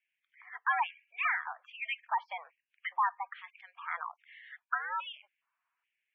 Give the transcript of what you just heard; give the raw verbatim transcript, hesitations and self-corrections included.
All right, now to your next question about the custom panels. I